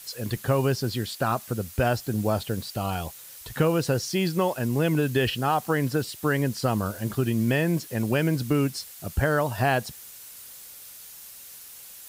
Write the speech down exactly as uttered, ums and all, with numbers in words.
and Tecovas is your stop for the best in Western style. Tecovas has seasonal and limited edition offerings this spring and summer, including men's and women's boots, apparel, hats.